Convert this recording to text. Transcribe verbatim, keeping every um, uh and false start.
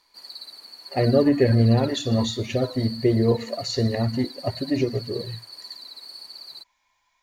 Ai nodi terminali sono associati i payoff assegnati a tutti i giocatori.